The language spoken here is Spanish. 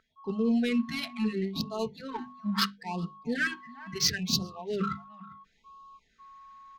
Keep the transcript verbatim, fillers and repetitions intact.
comúnmente en el estadio Bacatlán de San Salvador.